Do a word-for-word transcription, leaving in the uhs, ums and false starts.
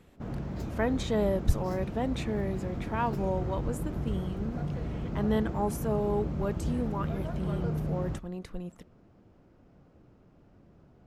friendships or adventures or travel? What was the theme? And then also, what do you want your theme for twenty twenty-three?